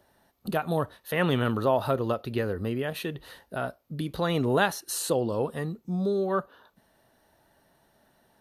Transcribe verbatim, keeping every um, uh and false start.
Got more family members all huddled up together. Maybe I should uh, be playing less solo and more